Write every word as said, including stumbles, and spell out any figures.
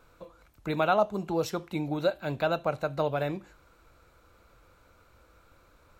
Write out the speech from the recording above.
primarà la puntuació obtinguda en cada apartat del barem